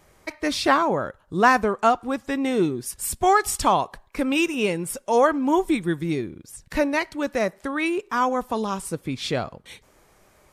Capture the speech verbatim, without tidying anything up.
the shower, lather up with the news, sports talk, comedians, or movie reviews. Connect with that three-hour philosophy show.